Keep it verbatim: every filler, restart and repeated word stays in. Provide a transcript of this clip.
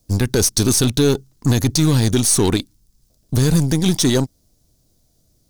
എന്റെ test result negative ആയതിൽ sorry. വേറെ എന്തെങ്കിലും ചെയ്യാം.